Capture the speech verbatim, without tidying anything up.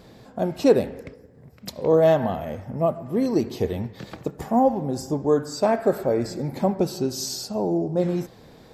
I'm kidding. Or am I? I'm not really kidding. The problem is the word sacrifice encompasses so many